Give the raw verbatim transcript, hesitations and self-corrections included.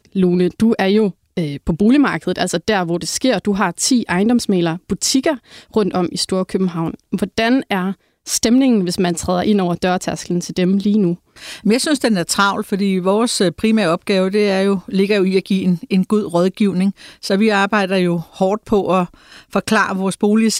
Lone, du er jo øh, på boligmarkedet, altså der, hvor det sker. Du har ti ejendomsmæglere butikker rundt om i Storkøbenhavn. Hvordan er stemningen, hvis man træder ind over dørtærsklen til dem lige nu? Men jeg synes, den er travl, fordi vores primære opgave, det er jo, ligger jo i at give en, en god rådgivning. Så vi arbejder jo hårdt på at forklare vores